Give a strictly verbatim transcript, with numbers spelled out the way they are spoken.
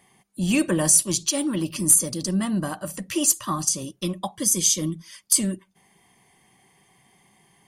Eubulus was generally considered a member of the Peace Party in opposition to